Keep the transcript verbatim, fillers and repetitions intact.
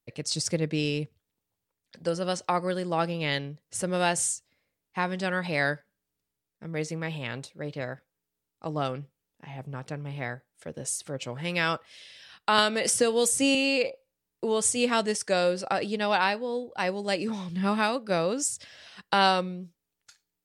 Like it's just going to be those of us awkwardly logging in. Some of us haven't done our hair. I'm raising my hand right here alone. I have not done my hair for this virtual hangout. Um, so we'll see, we'll see how this goes. Uh, you know what? I will, I will let you all know how it goes. Um,